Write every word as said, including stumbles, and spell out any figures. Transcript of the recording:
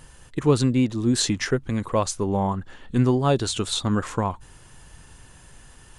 It was indeed Lucy tripping across the lawn in the lightest of summer frock.